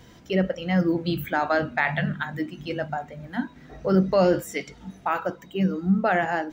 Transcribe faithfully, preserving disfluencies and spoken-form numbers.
கீழே பார்த்தீங்கன்னா Ruby flower pattern, அதுக்கு கீழே பார்த்தீங்கன்னா ஒரு பேர்ல் செட். பார்க்கறதுக்கே ரொம்ப அழகாக இருக்குது.